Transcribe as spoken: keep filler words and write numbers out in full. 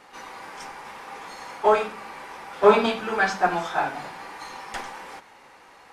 Hoy, hoy mi pluma está mojada.